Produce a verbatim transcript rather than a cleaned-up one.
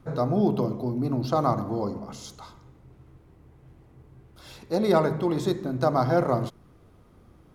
että muutoin kuin minun sanani voimasta. Elialle tuli sitten tämä Herran